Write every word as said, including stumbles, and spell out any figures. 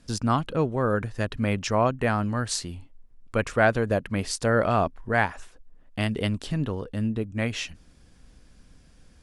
is not a word that may draw down mercy, but rather that may stir up wrath and enkindle indignation.